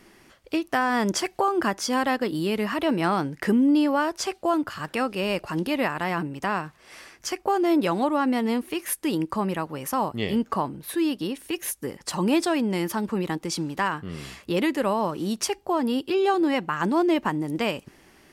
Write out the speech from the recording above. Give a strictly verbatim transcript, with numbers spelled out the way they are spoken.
일단 채권 가치 하락을 이해를 하려면 금리와 채권 가격의 관계를 알아야 합니다. 채권은 영어로 하면은 fixed income이라고 해서 예. 인컴, 수익이 fixed, 정해져 있는 상품이란 뜻입니다. 음. 예를 들어 이 채권이 일 년 후에 만 원을 받는데